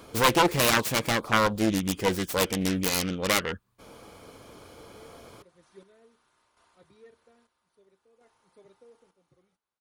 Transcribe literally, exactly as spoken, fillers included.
He's like, okay, I'll check out Call of Duty because it's like a new game and whatever.